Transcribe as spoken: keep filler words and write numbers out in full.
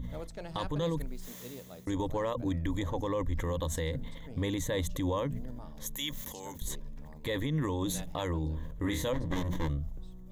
আপোনালোক কৰিব পৰা উদ্যোগীসকলৰ ভিতৰত আছে Melissa Stewart, Steve Forbes, Kevin ৰোজ আৰু ৰিচাৰ্ড ব্ৰুনফুন।